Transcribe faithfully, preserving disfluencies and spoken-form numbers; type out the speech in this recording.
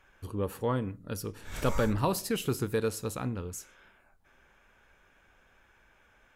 darüber freuen. Also ich glaube, beim Haustierschlüssel wäre das was anderes.